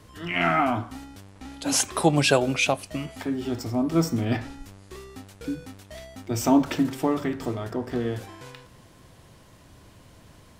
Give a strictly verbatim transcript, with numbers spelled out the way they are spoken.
Ja. Das sind komische Errungenschaften. Kriege ich jetzt was anderes? Nee. Der Sound klingt voll retro-like, okay.